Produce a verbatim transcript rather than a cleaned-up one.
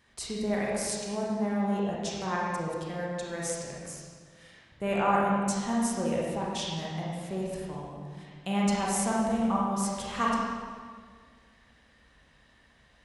to their extraordinarily attractive characteristics. They are intensely affectionate and faithful, and have something almost cat